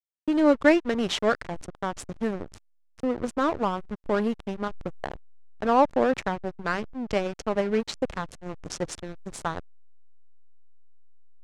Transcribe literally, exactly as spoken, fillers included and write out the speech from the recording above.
He knew a great many shortcuts across the hills, so it was not long before he came up with them, and all four traveled night and day till they reached the castle of the Sister of the Sun.